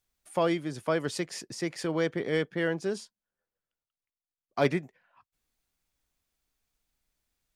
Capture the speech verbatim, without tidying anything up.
five is it five or six six away appearances. I didn't.